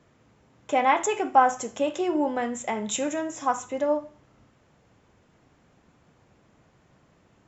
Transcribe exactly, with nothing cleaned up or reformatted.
Can I take a bus to K K Women's and Children's Hospital?